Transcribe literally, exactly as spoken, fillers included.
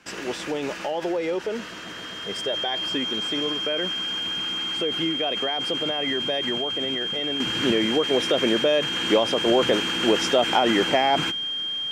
We'll swing all the way open. You step back so you can see a little bit better. So if you got to grab something out of your bed, you're working in your in and you know you're working with stuff in your bed. You also have to work in, with stuff out of your cab.